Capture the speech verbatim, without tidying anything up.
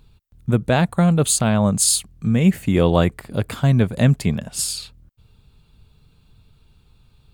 The background of silence may feel like a kind of emptiness.